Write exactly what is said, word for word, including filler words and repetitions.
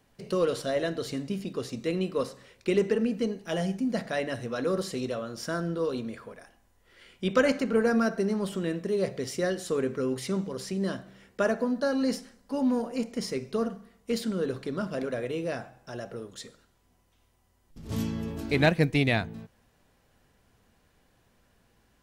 Todos los adelantos científicos y técnicos que le permiten a las distintas cadenas de valor seguir avanzando y mejorar. Y para este programa tenemos una entrega especial sobre producción porcina para contarles cómo este sector es uno de los que más valor agrega a la producción. En Argentina,